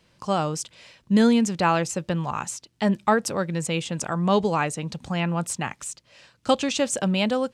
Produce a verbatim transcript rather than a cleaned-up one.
closed, millions of dollars have been lost, and arts organizations are mobilizing to plan what's next. Culture Shift's Amanda